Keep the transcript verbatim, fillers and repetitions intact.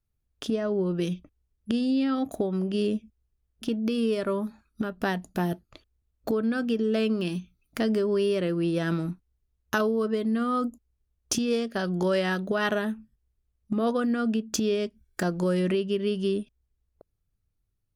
ki awobe giyengo komgi ki diro mapat pat kun nongo gilenge ka giwiro i wi yamo. Awobe nongo tye ka goyo agwata mogo nongo gitye ka goyo rigirigi.